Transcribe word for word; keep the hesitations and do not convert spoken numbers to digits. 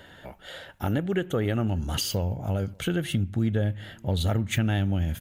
A nebude to jenom maso, ale především půjde o zaručené moje